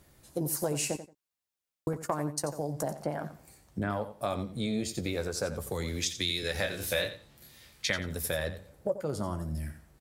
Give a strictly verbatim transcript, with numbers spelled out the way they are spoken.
inflation. We're trying to hold that down. Now, um, you used to be, as I said before, you used to be the head of the Fed, chairman of the Fed. What goes on in there?